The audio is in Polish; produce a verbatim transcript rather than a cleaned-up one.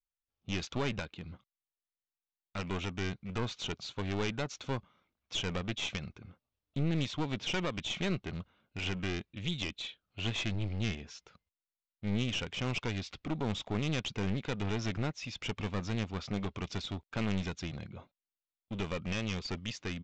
jest łajdakiem. Albo żeby dostrzec swoje łajdactwo, trzeba być świętym. Innymi słowy, trzeba być świętym, żeby widzieć, że się nim nie jest. Niniejsza książka jest próbą skłonienia czytelnika do rezygnacji z przeprowadzenia własnego procesu kanonizacyjnego. Udowadnianie osobistej